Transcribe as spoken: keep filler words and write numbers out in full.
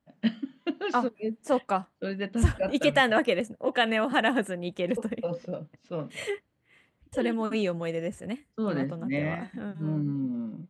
そあ、れそうか。それで助そう、行けかったんたわけです。お金を払わずに行けるという。そうそうそう、そう。それもいい思い出ですね、そうです今となっては。ね。ううん。ん。